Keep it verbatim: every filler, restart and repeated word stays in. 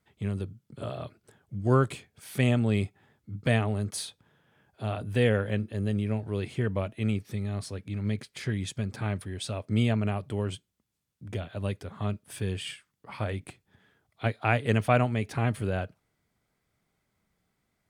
you know, the uh, work-family balance uh, there, and, and then you don't really hear about anything else. Like, you know, make sure you spend time for yourself. Me, I'm an outdoors guy. I like to hunt, fish, hike. I, I and if I don't make time for that,